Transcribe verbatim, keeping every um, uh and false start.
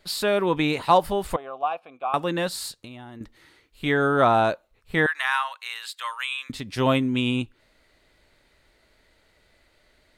episode will be helpful for your life and godliness. And here, uh, here now is Doreen to join me